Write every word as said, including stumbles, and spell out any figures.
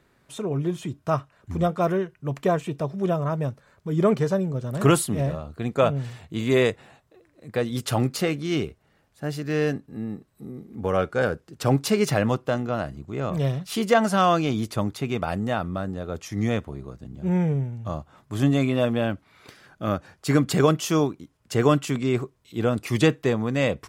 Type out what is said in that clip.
값을 올릴 수 있다. 분양가를 높게 할 수 있다. 후분양을 하면 뭐 이런 계산인 거잖아요. 그렇습니다. 예. 그러니까 음. 이게 그러니까 이 정책이 사실은 음, 뭐랄까요? 정책이 잘못된 건 아니고요. 예. 시장 상황에 이 정책이 맞냐 안 맞냐가 중요해 보이거든요. 음. 어, 무슨 얘기냐면 어, 지금 재건축 재건축이 이런 규제 때문에